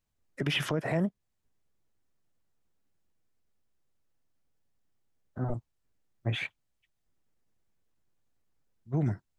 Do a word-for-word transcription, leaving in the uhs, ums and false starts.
تحبش الفواتح يعني؟ اه. ماشي. روما.